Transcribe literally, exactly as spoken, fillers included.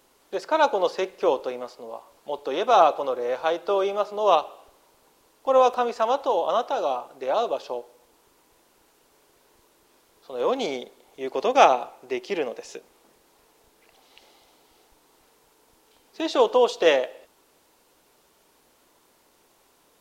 ですからこの説教といいますのは、もっと言えばこの礼拝といいますのは、これは神様とあなたが出会う場所、そのように言うことができるのです。聖書を通して